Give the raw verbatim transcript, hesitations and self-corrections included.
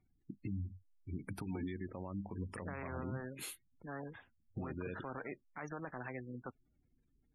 توم جيري طبعا كله اتربى ايوه عليه. ايوه وده عايز اقول لك على حاجه، زي انت